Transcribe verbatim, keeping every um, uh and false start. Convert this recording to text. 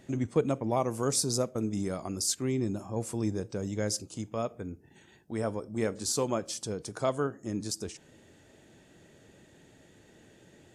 I'm going to be putting up a lot of verses up on the uh, on the screen, and hopefully that uh, you guys can keep up. And we have we have just so much to, to cover in just a